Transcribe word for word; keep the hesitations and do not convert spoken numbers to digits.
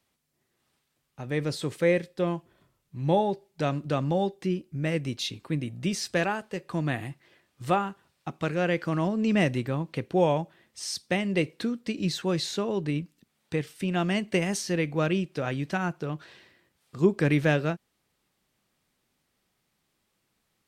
aveva sofferto mo, da, da molti medici, quindi disperata com'è, va a parlare con ogni medico che può, spende tutti i suoi soldi per finalmente essere guarito, aiutato. Luca rivela